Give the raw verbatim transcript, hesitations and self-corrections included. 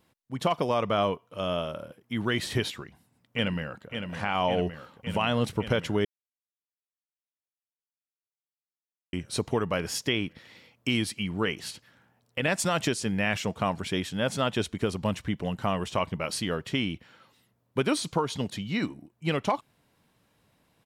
we talk a lot about uh, erased history in America, in America how in America, in violence America, perpetuated, supported by the state, is erased. And that's not just in national conversation. That's not just because a bunch of people in Congress talking about C R T, but this is personal to you. You know, talk